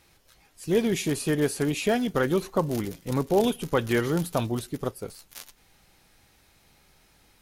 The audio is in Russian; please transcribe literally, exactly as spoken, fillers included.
Следующая серия совещаний пройдет в Кабуле, и мы полностью поддерживаем Стамбульский процесс.